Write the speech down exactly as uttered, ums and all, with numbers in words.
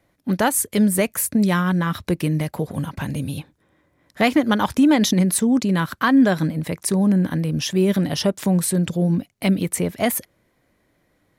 Und das im sechsten Jahr nach Beginn der Corona-Pandemie. Rechnet man auch die Menschen hinzu, die nach anderen Infektionen an dem schweren Erschöpfungssyndrom M E C F S